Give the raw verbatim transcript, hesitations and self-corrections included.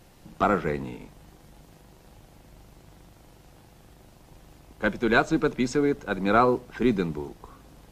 поражении. Капитуляцию подписывает адмирал Фриденбург.